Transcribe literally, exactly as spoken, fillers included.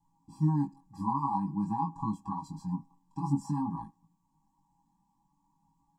Hearing it dry without post-processing doesn't sound right.